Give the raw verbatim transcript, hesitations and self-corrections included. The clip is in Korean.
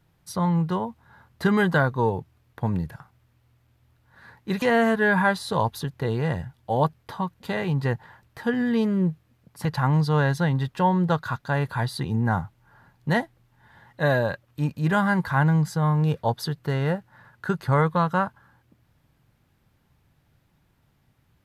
성도 드물다고 봅니다. 이렇게를 할 수 없을 때에 어떻게 이제 틀린 장소에서 이제 좀 더 가까이 갈 수 있나? 네? 에, 이, 이러한 가능성이 없을 때에 그 결과가